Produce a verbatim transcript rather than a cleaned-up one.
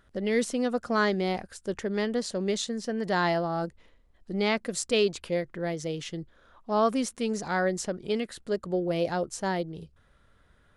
the nursing of a climax, the tremendous omissions in the dialogue, the knack of stage characterization, all these things are in some inexplicable way outside me.